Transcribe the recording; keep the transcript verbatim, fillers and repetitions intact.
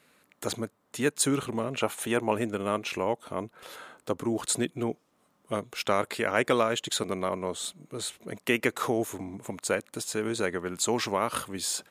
dass man die Zürcher Mannschaft viermal hintereinander schlagen kann, da braucht es nicht nur eine starke Eigenleistung, sondern auch noch ein Entgegenkommen vom, vom Z S C, würde ich sagen. Weil so schwach, wie es